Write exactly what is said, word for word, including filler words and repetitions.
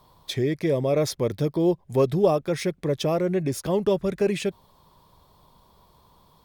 છે કે અમારા સ્પર્ધકો વધુ આકર્ષક પ્રચાર અને ડિસ્કાઉન્ટ ઓફર કરી શકે.